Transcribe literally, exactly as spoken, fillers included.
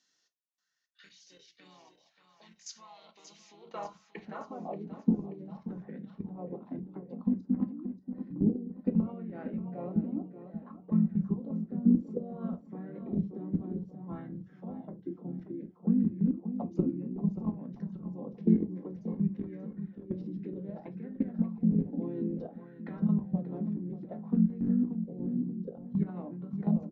Richtig, genau. Und zwar ist es so, dass ich nach meinem Abitur nachdafür entschieden habe, ein Praktikum zu machen. Wo genau? Ja, in Ghana. Und wieso das Ganze? Weil ich damals mein Vorpraktikum für die Uni absolvieren musste und ich dachte mir so, okay, bevor ich zur Uni gehe, möchte ich generell ein Gap Year machen und Ghana nochmal neu für mich erkundigen. Und ja, um das Ganze